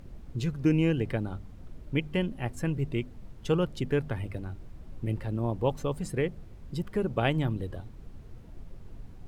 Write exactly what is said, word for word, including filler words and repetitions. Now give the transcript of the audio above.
ᱡᱩᱜᱽ ᱫᱩᱱᱤᱭᱟᱹ ᱞᱮᱠᱟᱱᱟᱜ ᱢᱤᱫᱴᱮᱱ ᱮᱠᱥᱮᱱ ᱵᱷᱤᱛᱤᱠ ᱪᱚᱞᱚᱛ ᱪᱤᱛᱟᱹᱨ ᱛᱟᱦᱮᱸ ᱠᱟᱱᱟ, ᱢᱮᱱᱠᱷᱟᱱ ᱱᱚᱣᱟ ᱵᱚᱠᱥ ᱚᱯᱷᱤᱥ ᱨᱮ ᱡᱤᱛᱠᱟᱹᱨ ᱵᱟᱭ ᱧᱟᱢ ᱞᱮᱫᱟ ᱾